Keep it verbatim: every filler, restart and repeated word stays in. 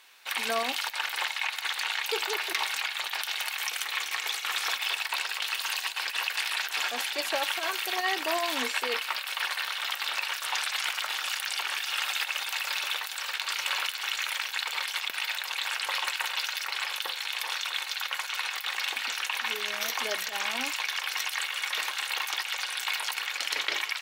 No. Parce que ça sent très bon ici. Je vais mettre là-dedans.